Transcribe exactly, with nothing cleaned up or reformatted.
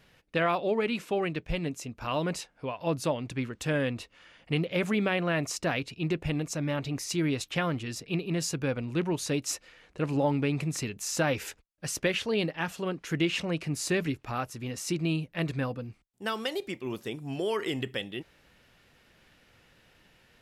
There are already four independents in Parliament who are odds-on to be returned. And in every mainland state, independents are mounting serious challenges in inner suburban Liberal seats that have long been considered safe, especially in affluent, traditionally conservative parts of inner Sydney and Melbourne. Now, many people would think more independent